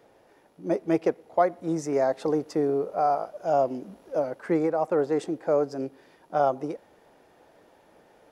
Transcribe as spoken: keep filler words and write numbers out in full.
make, make it quite easy, actually, to uh, um, uh, create authorization codes. And uh, the